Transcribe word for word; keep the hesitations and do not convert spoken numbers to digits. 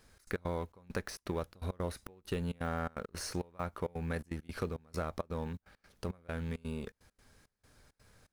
kontextu a toho rozpoltenia Slovákov medzi východom a západom. To ma veľmi